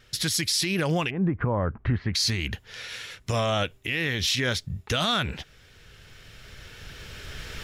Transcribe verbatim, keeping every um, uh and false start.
to succeed. I want IndyCar to succeed. But it's just done.